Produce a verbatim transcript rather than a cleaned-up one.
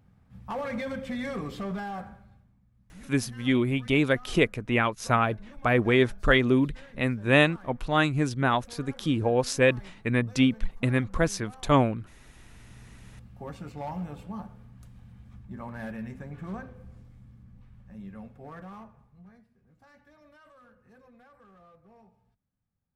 I want to give it to you so that... For this view, he gave a kick at the outside by way of prelude, and then, applying his mouth to the keyhole, said in a deep and impressive tone, "Of course, as long as what? You don't add anything to it, and you don't pour it out and waste it. In fact, it'll never, it'll never uh, go